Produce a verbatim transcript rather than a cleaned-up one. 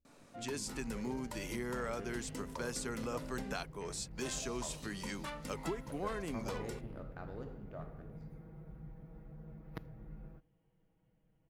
Just in the mood to hear others profess their love for tacos, this show's for you. A quick warning, though.